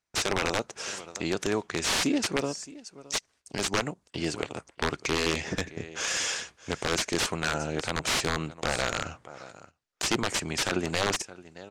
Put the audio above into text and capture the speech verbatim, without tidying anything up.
ser verdad. Y yo te digo que sí es verdad. Es bueno y es verdad. Porque me parece que es una gran opción para, sí, maximizar el dinero.